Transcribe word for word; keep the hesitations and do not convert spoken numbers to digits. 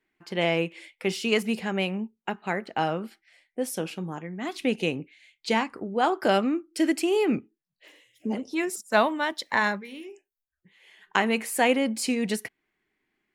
today because she is becoming a part of the Social Modern Matchmaking. Jack, welcome to the team. Thank you so much, Abby. I'm excited to just